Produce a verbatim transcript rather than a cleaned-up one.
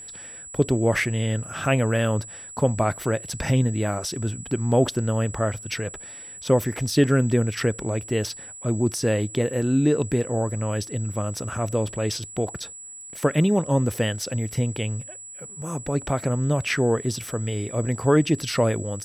put the washing in, hang around, come back for it. It's a pain in the ass. It was the most annoying part of the trip. So if you're considering doing a trip like this, I would say get a little bit organised in advance and have those places booked. For anyone on the fence and you're thinking, oh, bikepacking, I'm not sure, is it for me? I would encourage you to try it once.